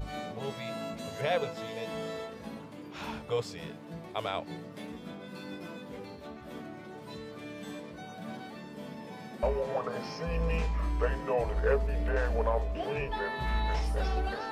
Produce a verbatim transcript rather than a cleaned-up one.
movie. If you haven't seen it, go see it. I'm out. I want when they see me, they know that every day when I'm breathing, it's, it's, it's